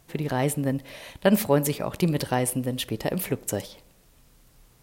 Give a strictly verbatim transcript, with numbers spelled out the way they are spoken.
für die Reisenden, dann freuen sich auch die Mitreisenden später im Flugzeug.